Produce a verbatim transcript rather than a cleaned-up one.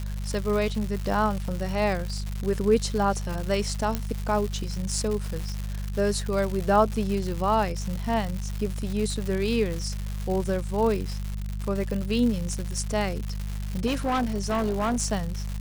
separating the down from the hairs, with which latter they stuff the couches and sofas. Those who are without the use of eyes and hands give the use of their ears or their voice for the convenience of the state. And if one has only one sense,